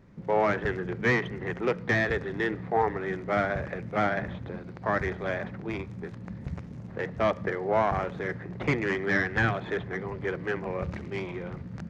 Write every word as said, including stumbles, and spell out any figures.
Boys in the division had looked at it and informally advised uh, the parties last week that they thought there was. They're continuing their analysis, and they're going to get a memo up to me uh,